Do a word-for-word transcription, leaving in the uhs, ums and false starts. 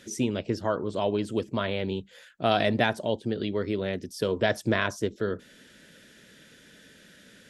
seemed like his heart was always with Miami. Uh, and that's ultimately where he landed. So that's massive for